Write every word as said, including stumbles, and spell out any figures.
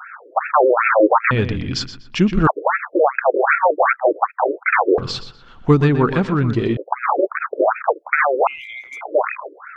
Pleiades, Jupiter, where they were ever engaged